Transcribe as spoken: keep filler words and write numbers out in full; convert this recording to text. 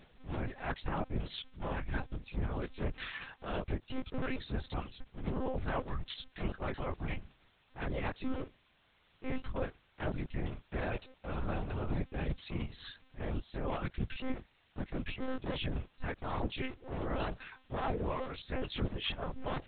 what actually happens, what happens, you know, it's a uh, the deep learning systems, neural networks, think like our brain, and you have to input everything that, uh, that it sees. And so a computer, a computer vision technology or a, or a sensor vision of what